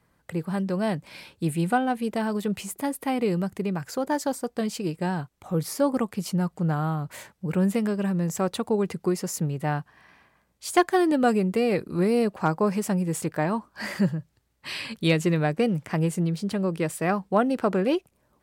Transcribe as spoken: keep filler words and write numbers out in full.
그리고 한동안 이 비바 라 비다하고 좀 비슷한 스타일의 음악들이 막 쏟아졌었던 시기가 벌써 그렇게 지났구나. 뭐 그런 생각을 하면서 첫 곡을 듣고 있었습니다. 시작하는 음악인데 왜 과거 해상이 됐을까요? 이어진 음악은 강혜수님 신청곡이었어요. 원 리퍼블릭,